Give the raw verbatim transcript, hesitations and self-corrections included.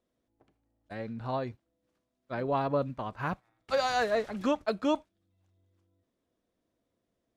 Đèn thôi. Lại qua bên tòa tháp. Ê, ê, ê, ăn cướp, ăn cướp.